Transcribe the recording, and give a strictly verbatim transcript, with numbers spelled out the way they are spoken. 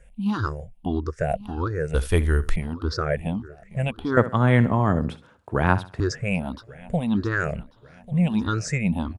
Yeah, mumbled the fat boy as a figure appeared beside him, and a pair of iron arms grasped his hands, pulling him down, nearly unseating him.